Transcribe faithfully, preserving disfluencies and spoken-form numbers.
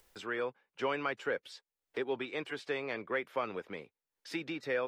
Israel, join my trips. It will be interesting and great fun with me. See details.